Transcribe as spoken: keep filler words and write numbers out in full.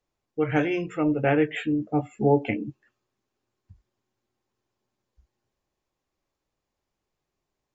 were hurrying from the direction of Woking.